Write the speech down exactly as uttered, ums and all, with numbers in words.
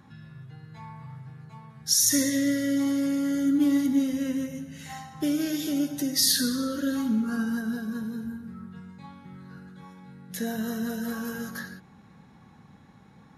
Semyene bihiti surma tak